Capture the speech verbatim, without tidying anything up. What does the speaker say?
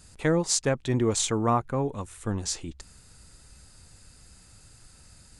Carol stepped into a sirocco of furnace heat.